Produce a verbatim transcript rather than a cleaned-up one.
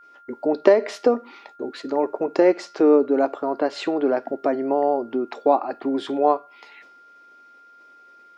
Le contexte, donc c'est dans le contexte de la présentation de l'accompagnement de trois à douze mois